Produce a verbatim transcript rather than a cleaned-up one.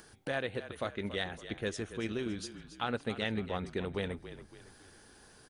better hit the fucking gas, because if we lose, I don't think anyone's going to win.